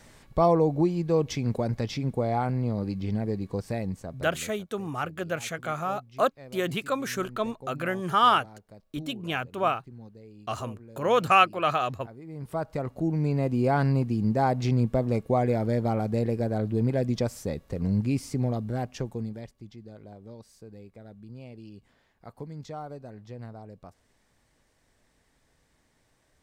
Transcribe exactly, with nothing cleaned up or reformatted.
Paolo Guido, cinquantacinque anni, originario di Cosenza. दर्शयितुं मार्गदर्शकः अत्यधिकं शुल्कम् अगृह्णात् इति ज्ञात्वा अहं क्रोधाकुलः अभवम्. Aveva infatti al culmine di anni di indagini per le quali aveva la delega dal duemiladiciassette, lunghissimo l'abbraccio con i vertici della R O S dei Carabinieri, a cominciare dal generale Passaro.